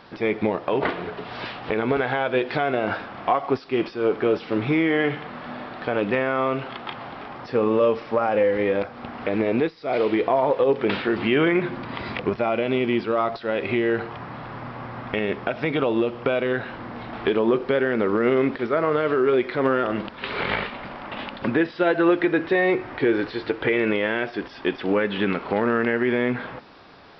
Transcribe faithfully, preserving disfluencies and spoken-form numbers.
to make more open. And I'm going to have it kind of aquascape, so it goes from here, kind of down to a low flat area. And then this side will be all open for viewing without any of these rocks right here. And I think it'll look better. It'll look better in the room, because I don't ever really come around this side to look at the tank, because it's just a pain in the ass. It's it's wedged in the corner and everything.